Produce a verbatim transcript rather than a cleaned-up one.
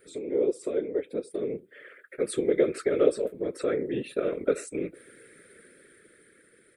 du mir was zeigen möchtest, dann kannst du mir ganz gerne das auch mal zeigen, wie ich da am besten